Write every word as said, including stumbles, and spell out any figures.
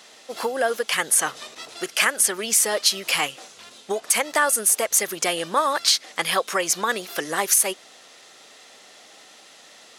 Walk all over cancer with Cancer Research U K. Walk ten thousand steps every day in March and help raise money for life's sake.